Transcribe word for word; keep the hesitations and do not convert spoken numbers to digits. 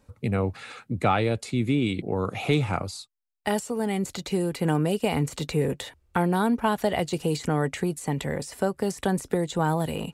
you know, Gaia T V or Hay House. Esalen Institute and Omega Institute are nonprofit educational retreat centers focused on spirituality,